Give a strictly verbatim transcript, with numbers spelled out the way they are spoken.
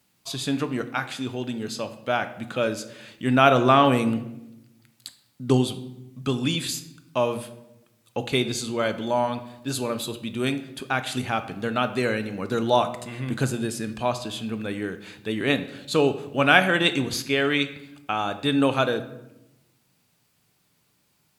syndrome, you're actually holding yourself back because you're not allowing those beliefs of, okay, this is where I belong, this is what I'm supposed to be doing, to actually happen. They're not there anymore. They're locked mm-hmm. because of this imposter syndrome that you're that you're in. So when I heard it, it was scary. Uh, didn't know how to